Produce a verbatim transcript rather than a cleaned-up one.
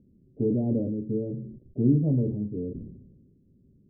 国家的那些国际项目的同学，